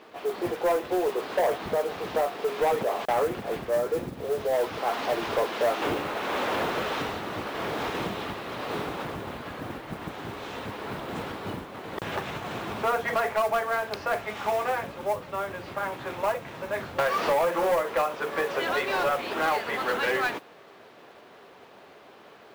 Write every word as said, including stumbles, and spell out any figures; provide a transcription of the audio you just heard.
We've seen a grey forward of five, status to Southampton radar. Harry, a Merlin, or Wildcat helicopter. So as we make our way round the second corner to what's known as Fountain Lake, the next side, all our guns and bits and pieces have now been removed.